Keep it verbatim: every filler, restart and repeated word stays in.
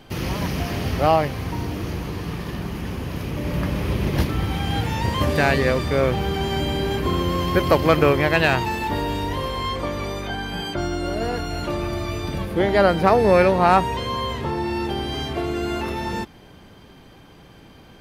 Rồi cha về Âu Cơ, tiếp tục lên đường nha cả nhà. Nguyên gia đình sáu người luôn hả?